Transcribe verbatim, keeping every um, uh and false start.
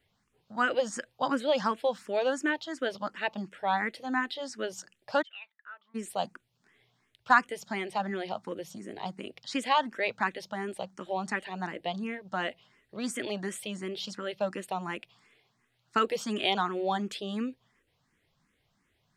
what was what was really helpful for those matches was what happened prior to the matches was Coach Audrey's like practice plans have been really helpful this season, I think. She's had great practice plans like the whole entire time that I've been here, but recently this season she's really focused on like focusing in on one team